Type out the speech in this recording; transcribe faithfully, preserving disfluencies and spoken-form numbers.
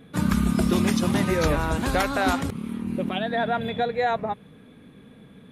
तुम्हें जो मैंने जाना। टाटा। तो फाइनली हर हम निकल गया। अब हम